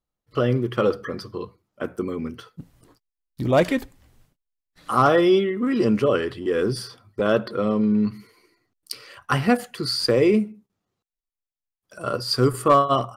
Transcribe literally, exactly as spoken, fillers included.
Playing the Talos Principle at the moment. You like it? I really enjoy it, yes. That um, I have to say, uh, so far